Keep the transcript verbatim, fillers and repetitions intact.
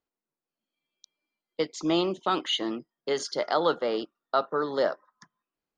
Its main function is to elevate upper lip.